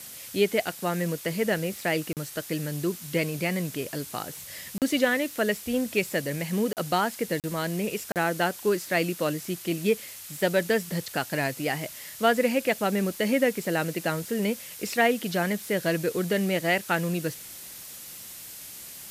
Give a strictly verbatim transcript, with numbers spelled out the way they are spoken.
ये थे अक़वाम मुत्तहिदा में इसराइल के मुस्तक़िल मंदूब डैनी डैनन के अल्फाज। दूसरी जानिब फ़लस्तीन के सदर महमूद अब्बास के तर्जुमान ने इस करारदाद को इसराइली पॉलिसी के लिए ज़बरदस्त धचका करार दिया है। वाज़ेह है कि अक़वाम मुत्तहिदा की सलामती काउंसिल ने इसराइल की जानिब से ग़र्ब उर्दन में गैर कानूनी बस